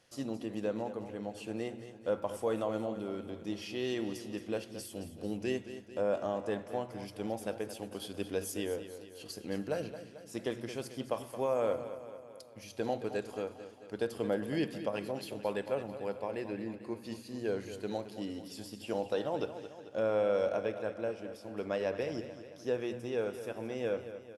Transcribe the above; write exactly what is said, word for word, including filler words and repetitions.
Donc évidemment, comme je l'ai mentionné, euh, parfois énormément de, de déchets ou aussi des plages qui sont bondées euh, à un tel point que justement ça pète si on peut se déplacer euh, sur cette même plage. C'est quelque chose qui parfois euh, justement peut être, peut être mal vu. Et puis par exemple, si on parle des plages, on pourrait parler de l'île Koh Phi Phi justement qui, qui se situe en Thaïlande, euh, avec la plage, il me semble, Maya Bay, qui avait été euh, fermée euh,